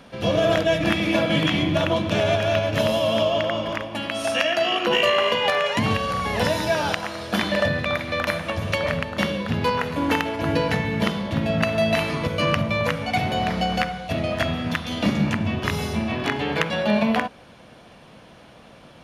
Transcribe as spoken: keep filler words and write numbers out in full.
Toda la alegría, mi linda Montero.